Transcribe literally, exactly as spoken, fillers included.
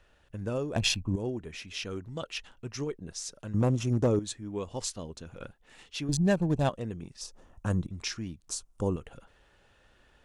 and though as she grew older she showed much adroitness in managing those who were hostile to her, she was never without enemies, and intrigues followed her.